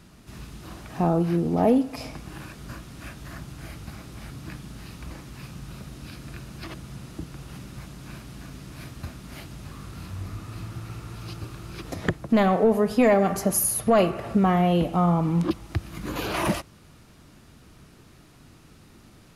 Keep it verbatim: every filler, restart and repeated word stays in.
how you like. Now over here I want to swipe my um,